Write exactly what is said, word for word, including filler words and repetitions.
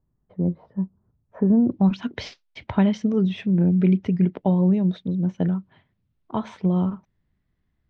verirse. Sizin ortak bir şey paylaştığınızı düşünmüyorum. Birlikte gülüp ağlıyor musunuz mesela? Asla.